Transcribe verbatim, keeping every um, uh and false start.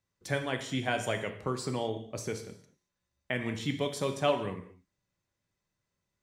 pretend like she has like a personal assistant. And when she books hotel room,